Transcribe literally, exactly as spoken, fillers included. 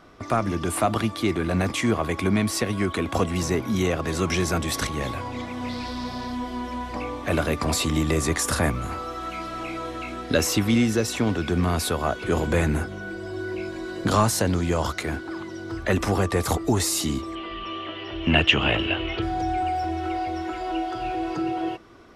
Capable de fabriquer de la nature avec le même sérieux qu'elle produisait hier des objets industriels. Elle réconcilie les extrêmes. La civilisation de demain sera urbaine. Grâce à New York, elle pourrait être aussi naturelle.